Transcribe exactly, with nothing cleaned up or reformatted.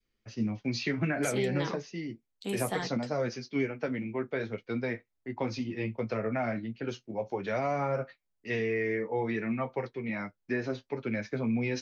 Así no funciona, la Sí, vida no es no, así. Esas exacto. personas a veces tuvieron también un golpe de suerte donde eh, consi- encontraron a alguien que los pudo apoyar, eh, o vieron una oportunidad, de esas oportunidades que son muy